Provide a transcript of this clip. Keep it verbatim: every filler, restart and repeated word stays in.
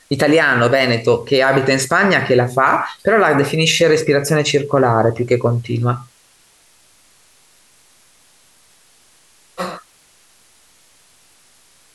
italiano, veneto, che abita in Spagna, che la fa, però la definisce respirazione circolare più che continua.